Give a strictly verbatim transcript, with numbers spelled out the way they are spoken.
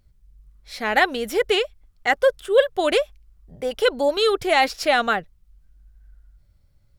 সারা মেঝেতে এতো চুল পড়ে দেখে বমি উঠে আসছে আমার!